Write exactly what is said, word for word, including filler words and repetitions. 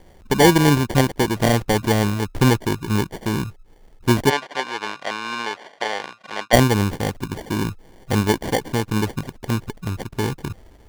But though the ninja attempts to get revenge by Glenn were primitive in the extreme, he was drawn to Hedwig and numerous following and abandoned himself to the sea, and with exceptional conditions of comfort and security.